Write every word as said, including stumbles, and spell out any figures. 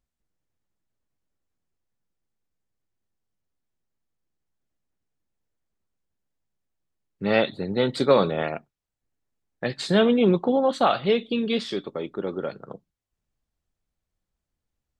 ね、全然違うね。え、ちなみに向こうのさ、平均月収とかいくらぐらいなの？